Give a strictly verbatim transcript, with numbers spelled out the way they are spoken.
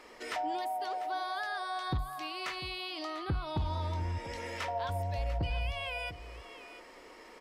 No es tan fácil, no. Has perdido.